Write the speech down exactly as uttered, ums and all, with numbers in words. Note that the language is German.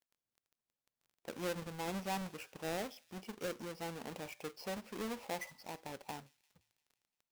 Bei ihrem gemeinsamen Gespräch bietet er ihr seine Unterstützung für ihre Forschungsarbeit an.